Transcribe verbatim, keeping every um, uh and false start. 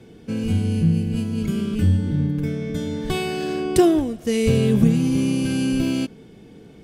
Don't they weep?